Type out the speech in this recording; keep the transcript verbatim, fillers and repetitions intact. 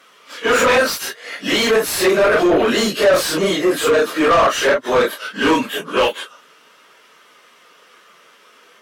Hur som helst, livet seglade på lika smidigt som ett piratskepp på ett lugnt blått